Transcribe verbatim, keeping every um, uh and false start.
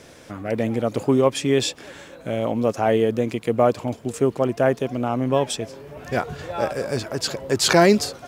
Nou, wij denken dat het een goede optie is, uh, omdat hij denk ik buitengewoon veel kwaliteit heeft, met name in balbezit. Ja, uh, het, het schijnt